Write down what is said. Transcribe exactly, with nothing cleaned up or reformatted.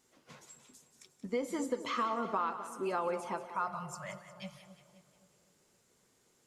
This is the power box we always have problems with. If